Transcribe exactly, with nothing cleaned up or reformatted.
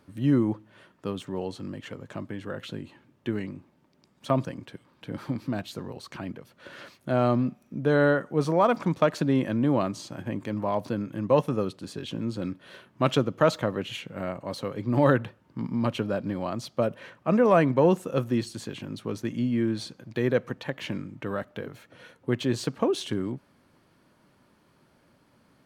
review those rules and make sure the companies were actually doing something to to match the rules, kind of. Um, there was a lot of complexity and nuance, I think, involved in, in both of those decisions, and much of the press coverage uh, also ignored much of that nuance. But underlying both of these decisions was the E U's Data Protection Directive, which is supposed to